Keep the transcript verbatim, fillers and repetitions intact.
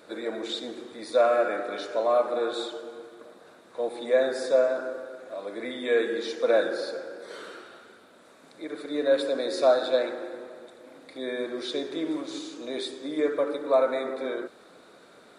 Poderíamos sintetizar entre as palavras confiança, alegria e esperança. E referia nesta mensagem que nos sentimos neste dia particularmente